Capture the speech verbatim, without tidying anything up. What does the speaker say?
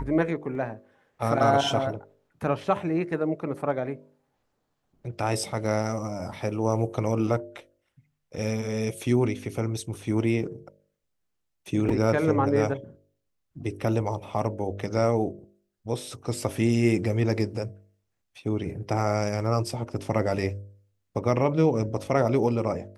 دماغي كلها. انا ارشح لك. فترشح لي ايه كده ممكن نتفرج عليه؟ انت عايز حاجة حلوة؟ ممكن اقول لك آه، فيوري. في فيلم اسمه فيوري. ده فيوري ده بيتكلم الفيلم عن ايه ده؟ ده بيتكلم عن حرب وكده. وبص القصة فيه جميلة جدا. فيوري انت ه- يعني انا انصحك تتفرج عليه. فجرب له، بتفرج عليه وقول لي رأيك.